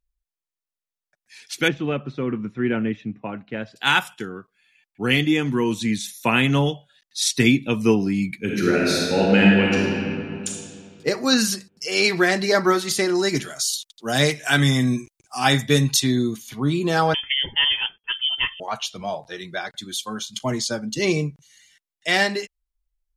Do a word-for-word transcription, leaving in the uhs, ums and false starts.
Special episode of the Three Down Nation podcast after Randy Ambrosie's final State of the League address. Old man, what did you think? It was a Randy Ambrosie State of the League address, right? I mean, I've been to three now and watched them all, dating back to his first in twenty seventeen. And